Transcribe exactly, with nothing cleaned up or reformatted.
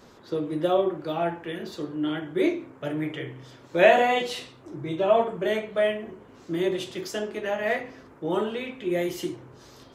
So without guard train should not be permitted. Whereas without brake band में restriction किधर है? Only T I C.